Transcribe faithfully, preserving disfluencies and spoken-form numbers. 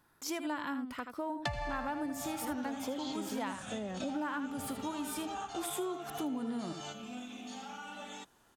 जेब्ला आं थाखोआव माबा मोनसे सानदांथिखौ बुजिया अब्ला आं गोसोखौ एसे उसु खुथु मोनो